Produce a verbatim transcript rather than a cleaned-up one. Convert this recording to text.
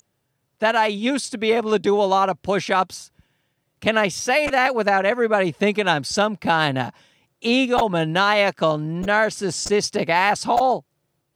that I used to be able to do a lot of push-ups? Can I say that without everybody thinking I'm some kind of egomaniacal, narcissistic asshole?